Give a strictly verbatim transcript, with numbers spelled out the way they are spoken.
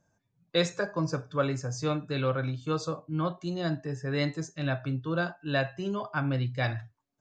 Esta conceptualización de lo religioso no tiene antecedentes en la pintura latinoamericana.